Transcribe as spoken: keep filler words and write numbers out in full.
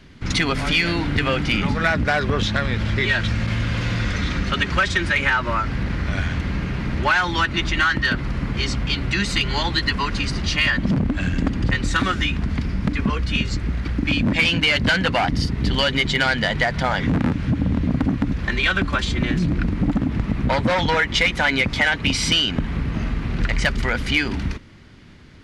To a few devotees. Raghunath Das Goswami's feet. Yes. So the questions they have are, uh, while Lord Nityananda is inducing all the devotees to chant, uh, can some of the devotees be paying their dandavats to Lord Nityananda at that time? And the other question is, although Lord Chaitanya cannot be seen, except for a few,